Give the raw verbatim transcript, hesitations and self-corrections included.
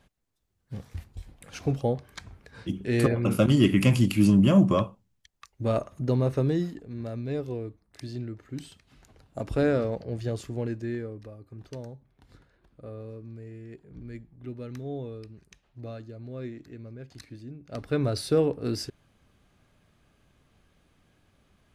Je comprends. Et Et toi, dans ta euh, famille, il y a quelqu'un qui cuisine bien ou pas? bah, dans ma famille, ma mère euh, cuisine le plus. Après, euh, on vient souvent l'aider, euh, bah, comme toi, hein. Euh, mais, mais globalement, euh, bah, il y a moi et, et ma mère qui cuisinent. Après, ma sœur, euh, c'est